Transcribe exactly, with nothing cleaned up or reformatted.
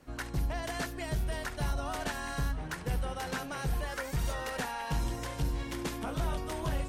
Eres bien tentadora, de todas la más seductora. I love the way